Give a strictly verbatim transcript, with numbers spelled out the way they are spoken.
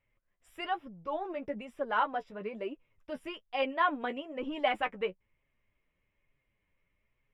ਸਿਰਫ਼ ਦੋ ਮਿੰਟ ਦੀ ਸਲਾਹ ਮਸ਼ਵਰੇ ਲਈ ਤੁਸੀਂ ਇੰਨਾ ਮਨੀ ਨਹੀਂ ਲੈ ਸਕਦੇ!